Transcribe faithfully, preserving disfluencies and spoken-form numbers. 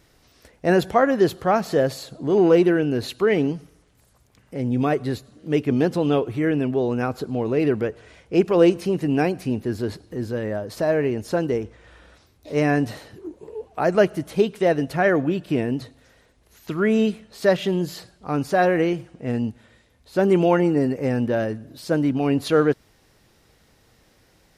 And as part of this process, a little later in the spring, and you might just make a mental note here and then we'll announce it more later, but April eighteenth and nineteenth is a, is a uh, Saturday and Sunday. And I'd like to take that entire weekend, three sessions on Saturday and Sunday morning and, and uh, Sunday morning service.